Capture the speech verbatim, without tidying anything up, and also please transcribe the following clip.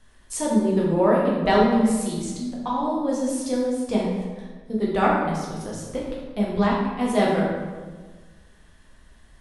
Suddenly the roaring and bellowing ceased, and all was as still as death, though the darkness was as thick and black as ever.